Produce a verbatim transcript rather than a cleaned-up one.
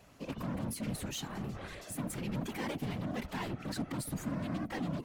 e condizioni sociali, senza dimenticare che la libertà è il presupposto fondamentale di